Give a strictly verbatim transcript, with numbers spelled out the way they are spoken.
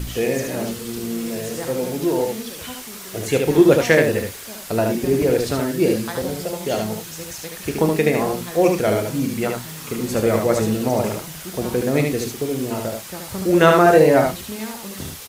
è stato potuto, si è potuto accedere alla libreria personale di Elton, sappiamo che conteneva, oltre alla Bibbia, che lui sapeva quasi in memoria, completamente sottolineata, una marea